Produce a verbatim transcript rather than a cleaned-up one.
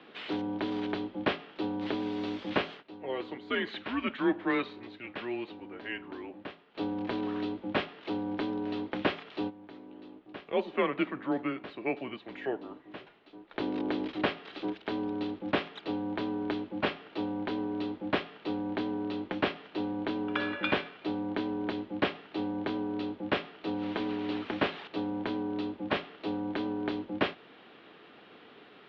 Alright, so I'm saying screw the drill press, I'm just going to drill this with a hand drill. I also found a different drill bit, so hopefully this one's sharper.